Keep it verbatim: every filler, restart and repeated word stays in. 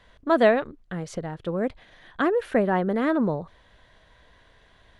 "Mother," I said afterward, "I'm afraid I am an animal."